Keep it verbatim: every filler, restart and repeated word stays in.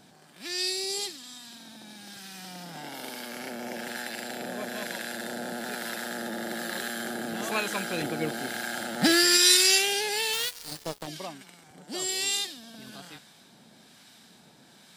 Acelera só um bocadinho para ver o pulo. Não está tão branco. Não está assim.